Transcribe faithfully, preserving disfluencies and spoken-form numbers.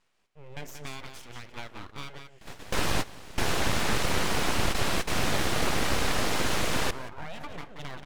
This man is like ever. I haven't, you know,